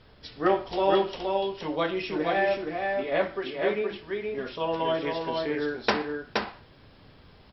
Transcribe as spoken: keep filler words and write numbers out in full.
real close, real close to what you should, what have, you should have, the Empress, the Empress reading, reading, your solenoid is considered, considered